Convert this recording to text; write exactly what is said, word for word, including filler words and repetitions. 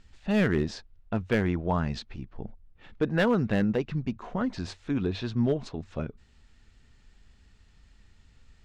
Fairies are very wise people, but now and then they can be quite as foolish as mortal folk.